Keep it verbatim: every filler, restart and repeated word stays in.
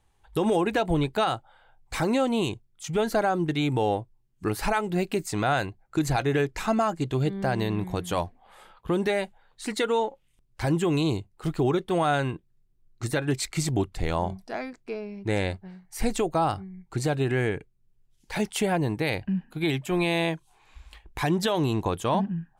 너무 어리다 보니까 당연히 주변 사람들이 뭐 물론 사랑도 했겠지만 그 자리를 탐하기도 했다는 음. 거죠. 그런데 실제로 단종이 그렇게 오랫동안 그 자리를 지키지 못해요. 음, 짧게. 네, 네. 세조가 음. 그 자리를 탈취하는데 음. 그게 일종의 반정인 거죠. 음.